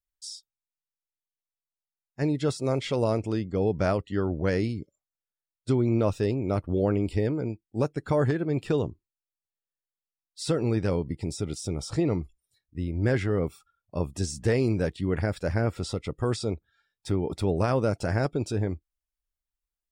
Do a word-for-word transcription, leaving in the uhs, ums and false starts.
And you just nonchalantly go about your way, doing nothing, not warning him, and let the car hit him and kill him. Certainly that would be considered sinas chinam, the measure of, of disdain that you would have to have for such a person to, to allow that to happen to him.